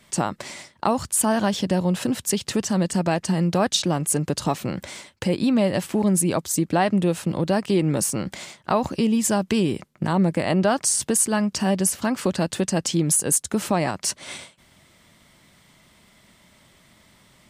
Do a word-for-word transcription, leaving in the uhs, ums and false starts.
Auch zahlreiche der rund fünfzig Twitter-Mitarbeiter in Deutschland sind betroffen. Per E-Mail erfuhren sie, ob sie bleiben dürfen oder gehen müssen. Auch Elisa B., Name geändert, bislang Teil des Frankfurter Twitter-Teams, ist gefeuert.